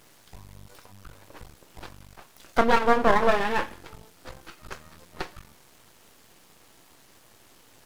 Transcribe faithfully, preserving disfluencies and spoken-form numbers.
กำลังร้อนๆเลยนะเนี่ย